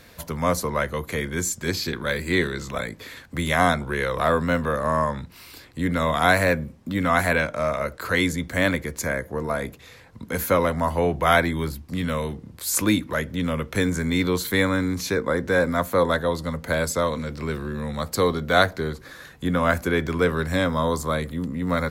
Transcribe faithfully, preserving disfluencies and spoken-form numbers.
the muscle, like, okay, this this shit right here is like beyond real. I remember, um, you know, I had, you know, I had a, a crazy panic attack where like it felt like my whole body was, you know, sleep, like, you know, the pins and needles feeling and shit like that. And I felt like I was going to pass out in the delivery room. I told the doctors, you know, after they delivered him, I was like, you, you might have